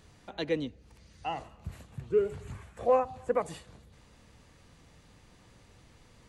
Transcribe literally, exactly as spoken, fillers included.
à gagner. un, deux, trois, c'est parti.